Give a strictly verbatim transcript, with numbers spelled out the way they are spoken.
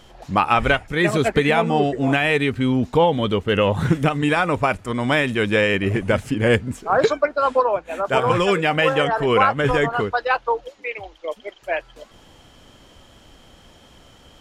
Ma avrà preso, speriamo, un aereo più comodo, però. Da Milano partono meglio gli aerei, da Firenze. No, io sono partito da Bologna. Da, da Bologna, Bologna meglio ancora, meglio ancora. Non ho sbagliato un minuto, perfetto.